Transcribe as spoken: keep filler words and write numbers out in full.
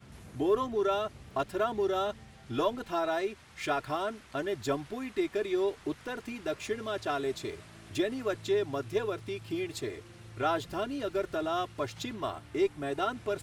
બોરોમુરા, અથરામુરા, લોંગથારાઈ, શાખાન અને જમ્પુઈ ટેકરીઓ ઉત્તરથી દક્ષિણમાં ચાલે છે, જેની વચ્ચે મધ્યવર્તી ખીણ છે. રાજધાની અગરતલા પશ્ચિમમાં એક મેદાન પર